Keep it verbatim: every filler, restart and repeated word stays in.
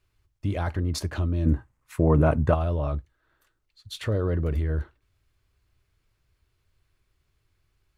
the actor needs to come in for that dialogue. So let's try it right about here.